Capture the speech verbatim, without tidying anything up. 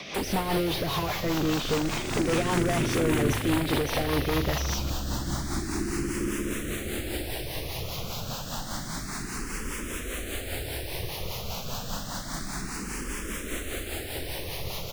Manage the Heart Foundation and began wrestling as Dangerous Ellie Davis.